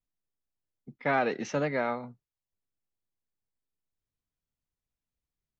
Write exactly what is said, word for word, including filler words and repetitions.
Cara, isso é legal.